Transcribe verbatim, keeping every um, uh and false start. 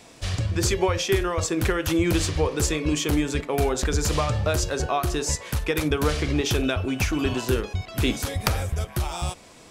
This your boy Shane Ross encouraging you to support the Saint Lucia Music Awards because it's about us as artists getting the recognition that we truly deserve. Peace.